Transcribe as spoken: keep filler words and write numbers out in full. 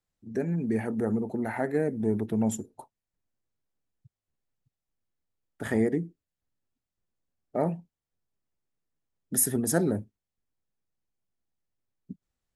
جدا بيحبوا يعملوا كل حاجة ب- بتناسق. تخيلي. اه. بس في المسلة.